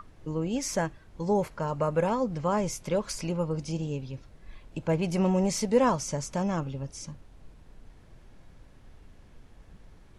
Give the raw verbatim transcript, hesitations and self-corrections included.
Луиса ловко обобрал два из трех сливовых деревьев и, по-видимому, не собирался останавливаться.